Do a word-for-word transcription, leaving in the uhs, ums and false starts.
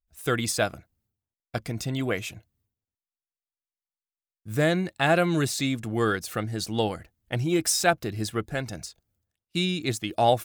thirty-seven. A continuation. Then Adam received words from his Lord, and he accepted his repentance. He is the all